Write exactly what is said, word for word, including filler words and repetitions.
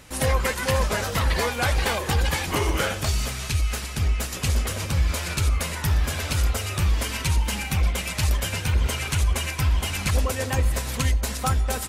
Come on, you're nice, sweet, fantastic.